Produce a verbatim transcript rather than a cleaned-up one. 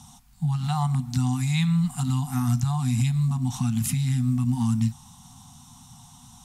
واللعن الدائم على أعدائهم ومخالفيهم ومعاندين.